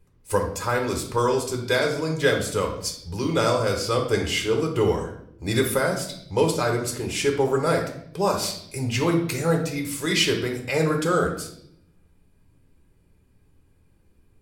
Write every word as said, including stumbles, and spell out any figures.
From timeless pearls to dazzling gemstones, Blue Nile has something she'll adore. Need it fast? Most items can ship overnight. Plus, enjoy guaranteed free shipping and returns.